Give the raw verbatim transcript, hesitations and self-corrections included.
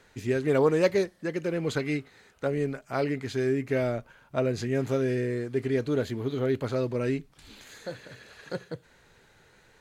Mira, bueno, ya que, ya que tenemos aquí también a alguien que se dedica a la enseñanza de, de criaturas, y vosotros habéis pasado por ahí,